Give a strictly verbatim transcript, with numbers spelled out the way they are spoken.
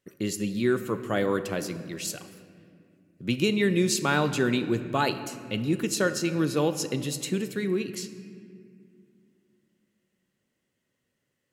is the year for prioritizing yourself. Begin your new smile journey with Byte, and you could start seeing results in just two to three weeks.